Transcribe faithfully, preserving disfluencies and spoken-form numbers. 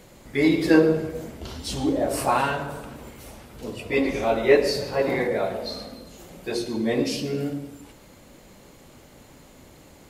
Beten zu erfahren. Und ich bete gerade jetzt, Heiliger Geist, dass du Menschen